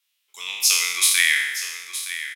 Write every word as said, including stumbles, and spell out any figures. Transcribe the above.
окунуться в индустрию.